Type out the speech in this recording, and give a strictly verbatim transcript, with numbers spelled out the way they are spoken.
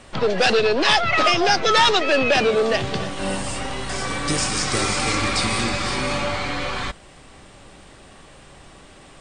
Been better than that. Ain't nothing ever been better than that. This is dedicated to you.